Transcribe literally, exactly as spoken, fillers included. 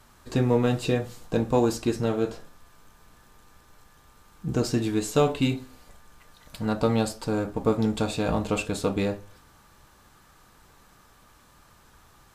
W tym momencie ten połysk jest nawet dosyć wysoki, natomiast po pewnym czasie on troszkę sobie